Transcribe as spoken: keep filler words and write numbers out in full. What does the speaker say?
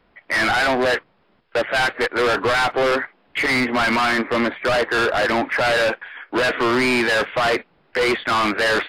and I don't let the fact that they're a grappler change my mind from a striker. I don't try to referee their fight based on their